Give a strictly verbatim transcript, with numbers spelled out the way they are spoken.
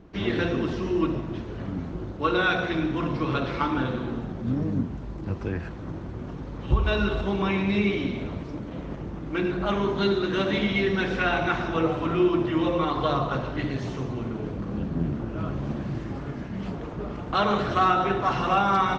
فيها الأسود ولكن برجها الحمل. لطيف. هنا الخميني من أرض الغري مشى نحو الخلود وما ضاقت به السبل. أرخى بطهران